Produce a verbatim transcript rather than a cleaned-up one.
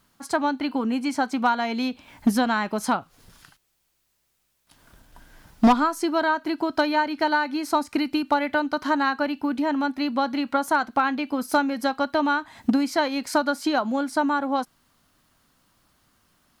राष्ट्रमन्त्रीको निजी सचिवालयले जनाएको छ। महाशिवरात्रिको तयारीका लागि संस्कृति पर्यटन तथा नागरिक उड्डयन मन्त्री बद्री प्रसाद पाण्डेको संयोजकत्वमा दुई सय एक सदस्यीय मूल समारोह